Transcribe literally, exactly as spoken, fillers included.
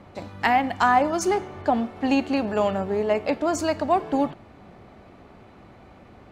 And I was like completely blown away. Like it was like about two